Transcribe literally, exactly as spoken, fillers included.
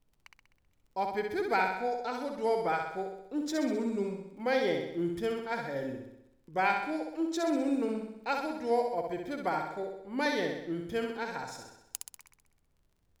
Ɔpepe baako ahodoɔ baako nkyɛmu nnum ma yɛn mpem ahanu. Baako nkyɛmu nnum ahodoɔ ɔpepe baako ma yɛn mpem ahasa.